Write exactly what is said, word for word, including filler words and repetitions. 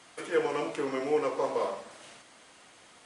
Mwanamke umemwona kwamba